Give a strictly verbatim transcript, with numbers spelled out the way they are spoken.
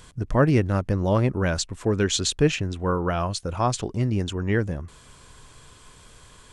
The party had not been long at rest before their suspicions were aroused that hostile Indians were near them.